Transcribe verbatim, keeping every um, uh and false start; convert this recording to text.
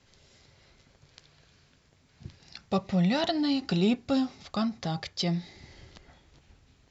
популярные клипы вконтакте